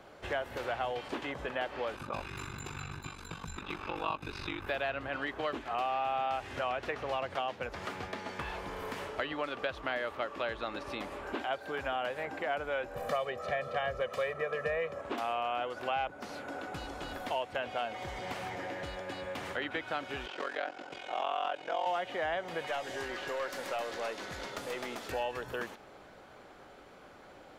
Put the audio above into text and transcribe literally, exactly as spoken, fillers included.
chest because of how deep the neck was. So. Did you pull off the suit that Adam Henrique wore? Uh, no, it takes a lot of confidence. Are you one of the best Mario Kart players on this team? Absolutely not. I think out of the probably ten times I played the other day, uh, I was lapped all ten times. Are you a big time Jersey Shore guy? Uh, no, actually I haven't been down to Jersey Shore since I was like maybe twelve or thirteen.